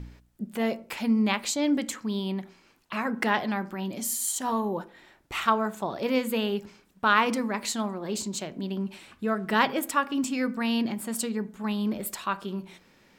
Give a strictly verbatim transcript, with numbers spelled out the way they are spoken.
The connection between our gut and our brain is so powerful. It is a bi-directional relationship, meaning your gut is talking to your brain, and sister, your brain is talking